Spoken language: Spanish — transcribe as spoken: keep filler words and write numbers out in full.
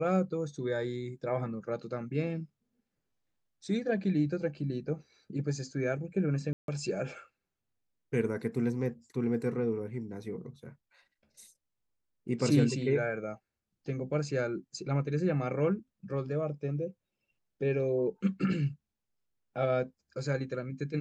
rato, estuve ahí trabajando un rato también. Sí, tranquilito, tranquilito. Y pues estudiar porque el lunes tengo parcial. ¿Verdad que tú, les met- tú le metes re duro al gimnasio, bro? O sea, ¿y Sí, parcial de sí, la qué? verdad. Tengo parcial. Sí, la materia se llama rol, rol de bartender, pero, ah, o sea, literalmente